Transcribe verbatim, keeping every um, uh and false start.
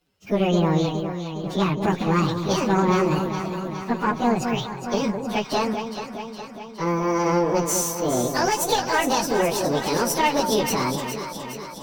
Scooter, you know, you, if you got a broken leg, you just roll around that football field is great. Yeah, trick gem. Uh, let's see. Oh, let's get our best merch that we can. I'll start with you, Todd.